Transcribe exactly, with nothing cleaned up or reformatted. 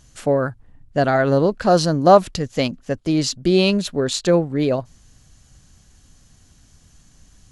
for that our little cousin loved to think that these beings were still real.